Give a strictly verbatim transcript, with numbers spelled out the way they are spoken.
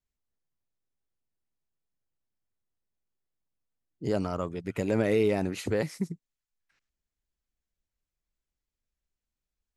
يا نهار ابيض، بيكلمها ايه يعني؟ مش فاهم.